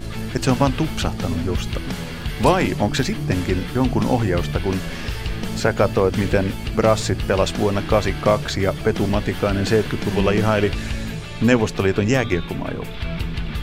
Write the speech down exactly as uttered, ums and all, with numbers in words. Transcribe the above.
Että se on vaan tupsahtanut just. Vai onko se sittenkin jonkun ohjausta, kun sä katsoit, miten Brassit pelasi vuonna kahdeksankymmentäkaksi ja Petu Matikainen seitsemänkymmentäluvulla ihaili Neuvostoliiton jääkiekkomaajoukkoa?